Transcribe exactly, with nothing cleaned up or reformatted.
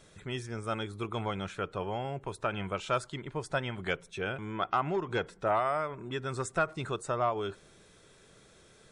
miejsc związanych z drugą wojną światową, powstaniem warszawskim i powstaniem w getcie. A mur getta, jeden z ostatnich ocalałych